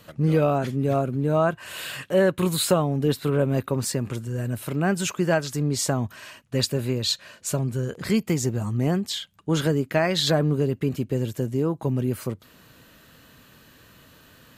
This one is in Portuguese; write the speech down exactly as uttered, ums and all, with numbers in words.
Melhor, melhor, melhor. A produção deste programa é, como sempre, de Ana Fernandes. Os cuidados de emissão desta vez são de Rita Isabel Mendes. Os radicais, Jaime Nogueira Pinto e Pedro Tadeu, com Maria Flor